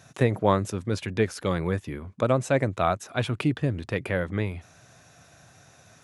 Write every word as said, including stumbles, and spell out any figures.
Think once of Mister Dix going with you, but on second thoughts, I shall keep him to take care of me.